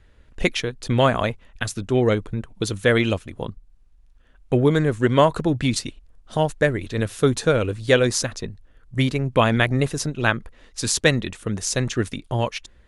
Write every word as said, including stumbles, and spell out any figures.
The picture, to my eye, as the door opened, was a very lovely one. A woman of remarkable beauty, half buried in a fauteuil of yellow satin, reading by a magnificent lamp suspended from the centre of the arched